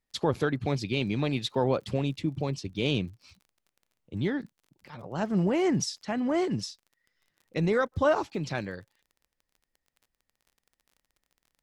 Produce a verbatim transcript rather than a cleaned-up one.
score thirty points a game. You might need to score, what, twenty-two points a game. And you're got eleven wins, ten wins. And they're a playoff contender.